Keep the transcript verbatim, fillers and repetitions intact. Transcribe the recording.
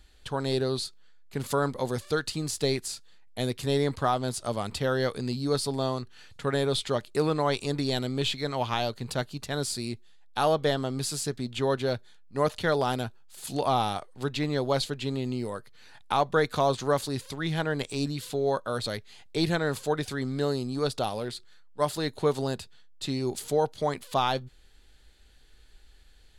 tornadoes confirmed over thirteen states and the Canadian province of Ontario. In the U S alone, tornadoes struck Illinois, Indiana, Michigan, Ohio, Kentucky, Tennessee, Alabama, Mississippi, Georgia, North Carolina, uh, Virginia, West Virginia, New York. Outbreak caused roughly three hundred eighty-four, or sorry, eight hundred forty-three million U S dollars, roughly equivalent to four point five